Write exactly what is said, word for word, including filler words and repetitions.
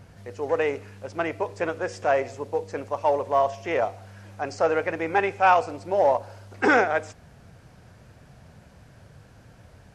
It's already as many booked in at this stage as were booked in for the whole of last year. And so there are going to be many thousands more